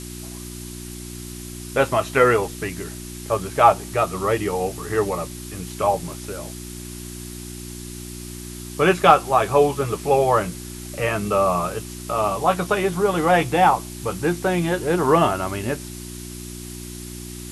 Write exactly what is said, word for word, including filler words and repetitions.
That's my stereo speaker, because it's got, got the radio over here what I've installed myself. But it's got like holes in the floor, and and uh, it's uh, like I say, it's really ragged out. But this thing, it, it'll run. I mean, it's